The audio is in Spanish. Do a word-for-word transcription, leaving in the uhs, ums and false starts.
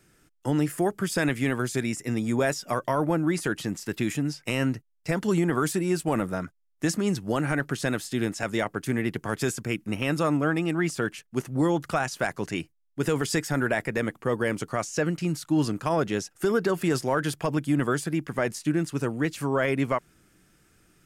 Only four percent of universities in the U S are R one research institutions, and Temple University is one of them. This means one hundred percent of students have the opportunity to participate in hands-on learning and research with world-class faculty. With over six hundred academic programs across seventeen schools and colleges, Philadelphia's largest public university provides students with a rich variety of opportunities.